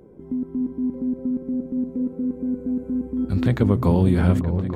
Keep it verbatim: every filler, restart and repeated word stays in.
And think of a goal you have.